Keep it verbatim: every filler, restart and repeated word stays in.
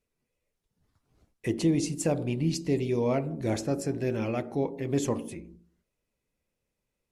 Etxebizitza ministerioan gastatzen den halako hemezortzi.